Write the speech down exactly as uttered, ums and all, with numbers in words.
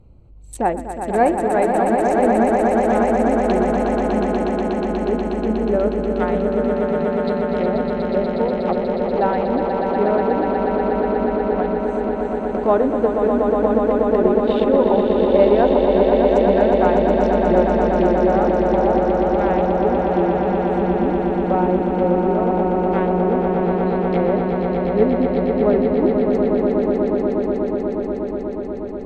Side, right, right, right, according to the ratio of area of similar triangles by area of angle will be equal to